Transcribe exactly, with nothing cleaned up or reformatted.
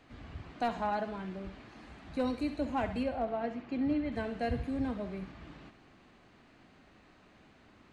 ਤਾਂ ਹਾਰ ਮੰਨ ਲਓ, ਕਿਉਂਕਿ ਤੁਹਾਡੀ ਆਵਾਜ਼ ਕਿੰਨੀ ਵੀ ਦਮਦਾਰ ਕਿਉਂ ਨਾ ਹੋਵੇ,